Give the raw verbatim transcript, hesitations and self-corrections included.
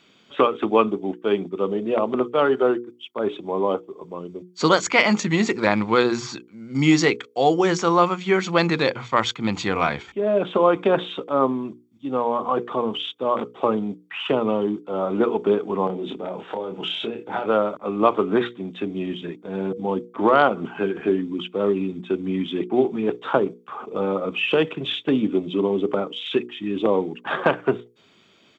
So it's a wonderful thing. But I mean, yeah, I'm in a very, very good space in my life at the moment. So let's get into music then. Was music always a love of yours? When did it first come into your life? Yeah, so I guess, um, you know, I, I kind of started playing piano uh, a little bit when I was about five or six. I had a, a love of listening to music. Uh, my gran, who, who was very into music, bought me a tape uh, of Shakin' Stevens when I was about six years old.